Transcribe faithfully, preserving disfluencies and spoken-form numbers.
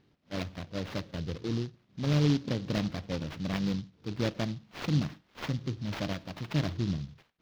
oleh Kapolsek Kadir Ulu melalui program Kapolres Merangin kegiatan Senah Sentuh Masyarakat secara human.